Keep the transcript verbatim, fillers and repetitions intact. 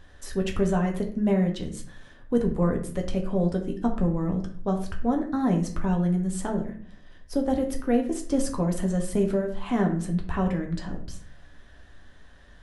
which presides at marriages, with words that take hold of the upper world, whilst one eye is prowling in the cellar, so that its gravest discourse has a savour of hams and powdering tubs.